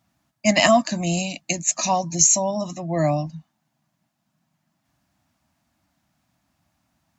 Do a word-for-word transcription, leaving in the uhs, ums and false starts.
In alchemy, it's called the soul of the world.